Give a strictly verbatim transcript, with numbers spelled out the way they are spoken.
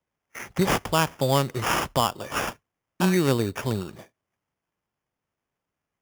This platform is spotless, eerily clean.